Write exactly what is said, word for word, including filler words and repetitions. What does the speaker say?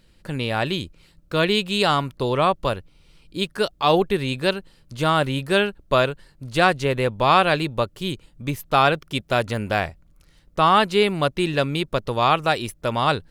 खनेआली कड़ी गी आमतौरा पर इक आउटरिगर जां रिगर पर ज्हाजै दे बाह्‌र आह्‌ली बक्खी विस्तारत कीता जंदा ऐ तां जे मती लम्मी पतवार दा इस्तेमाल